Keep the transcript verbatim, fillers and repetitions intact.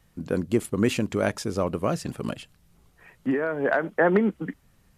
and give permission to access our device information. Yeah, I, I mean,